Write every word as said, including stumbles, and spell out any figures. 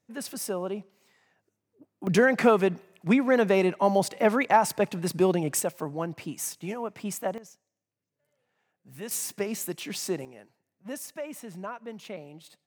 This facility, during COVID, we renovated almost every aspect of this building except for one piece. Do you know what piece that is? This space that you're sitting in. This space has not been changed